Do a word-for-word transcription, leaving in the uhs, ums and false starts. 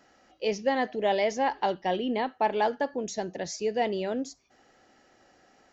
És de naturalesa alcalina per l'alta concentració d'anions hidroxilat.